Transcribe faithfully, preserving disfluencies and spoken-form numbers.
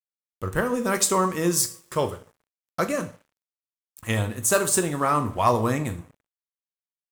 But apparently the next storm is COVID again. And instead of sitting around wallowing and